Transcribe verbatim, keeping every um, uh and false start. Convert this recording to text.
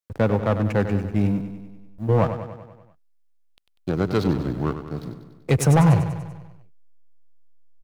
the federal carbon charges being more. Yeah, that doesn't really work, does it? It's a lie.